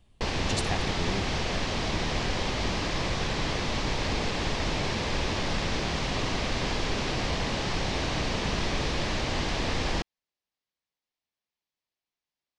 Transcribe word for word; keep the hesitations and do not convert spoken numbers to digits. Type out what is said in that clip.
You just have to believe.